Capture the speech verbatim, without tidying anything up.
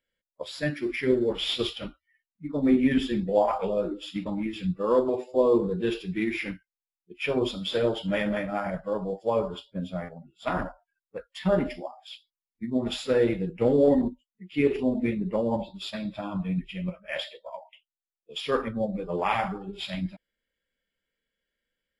a central chill water system, you're going to be using block loads. You're going to be using variable flow in the distribution. The chillers themselves may or may not have variable flow. This depends on how you want to design it. But tonnage-wise, you're going to say the dorm, the kids won't be in the dorms at the same time doing the gym and the basketball. They certainly won't be at the library at the same time.